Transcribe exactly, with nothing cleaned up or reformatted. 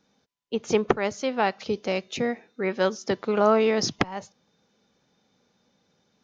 Its impressive architecture reveals the glorious past.